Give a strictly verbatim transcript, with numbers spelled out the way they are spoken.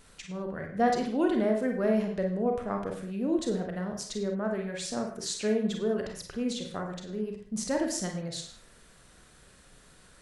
Mowbray, that it would in every way have been more proper for you to have announced to your mother yourself the strange will it has pleased your father to lead, instead of sending it